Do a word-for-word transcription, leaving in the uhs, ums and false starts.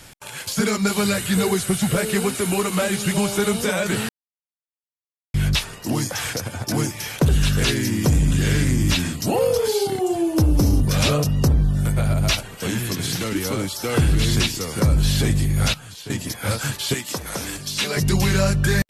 Sit up, never like you know it's special packet with them automatics. We gon' send them to heaven. Wait, wait, hey, hey, woo! Huh? Oh, you feelin' sturdy, you feelin' sturdy, baby. Shake it, huh? Shake it, huh? Shake it, huh? Shake it, huh? She like the way that I dance.